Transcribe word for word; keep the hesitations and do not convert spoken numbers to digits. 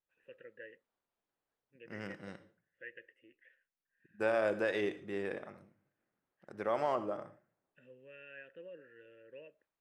في الفترة الجاية. جميل امم جدا. امم. فايتك كتير. ده ده ايه بي يعني، دراما ولا؟ هو يعتبر آه، رعب.